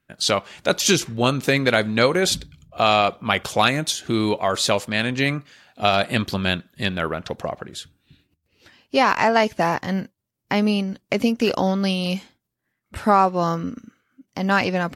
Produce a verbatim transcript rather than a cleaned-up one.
So that's just one thing that I've noticed uh, my clients who are self-managing uh, implement in their rental properties. Yeah, I like that. And I mean, I think the only problem, and not even a